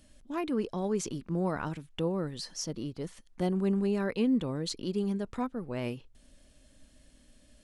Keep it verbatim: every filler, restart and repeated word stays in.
"Why do we always eat more out of doors," said Edith, "than when we are indoors eating in the proper way?"